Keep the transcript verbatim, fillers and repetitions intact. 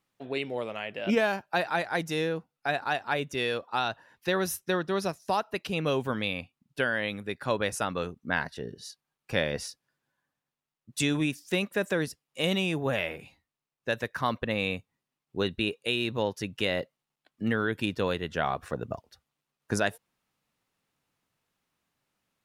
way more than I did. Yeah, I, I, I do. I, I, I do. Uh, there was there there was a thought that came over me during the Kobe Sambo matches. Case, do we think that there's any way that the company would be able to get Naruki Doi a job for the belt? Because I